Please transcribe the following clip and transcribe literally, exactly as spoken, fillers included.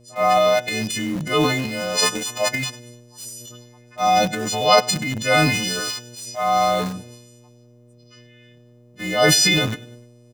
uh, into building uh, this hobby. Uh, there's a lot to be done here. Um, the I C